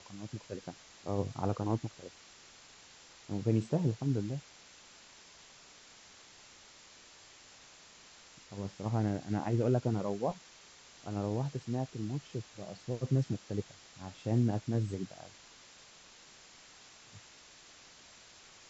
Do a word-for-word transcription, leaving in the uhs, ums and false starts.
قنوات مختلفة. اه، على قنوات مختلفة. وكان يستاهل الحمد لله. هو الصراحة أنا أنا عايز أقول لك، أنا روحت أنا روحت سمعت الماتش بأصوات ناس مختلفة عشان أتمزج بقى.